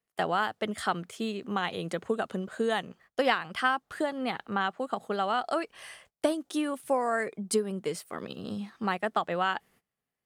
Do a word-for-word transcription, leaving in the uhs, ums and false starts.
แต่ว่าเป็นคำที่มาเองจะพูดกับเพื่อนๆตัวอย่างถ้าเพื่อนเนี่ยมาพูดขอบคุณเราว่าเอ้ย thank you for doing this for me มายก็ตอบไปว่า